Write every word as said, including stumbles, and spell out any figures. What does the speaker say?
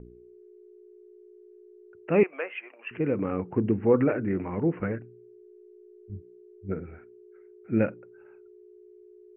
طيب ماشي، إيه المشكلة؟ مع كوت ديفوار لا دي معروفة يعني. لا لا.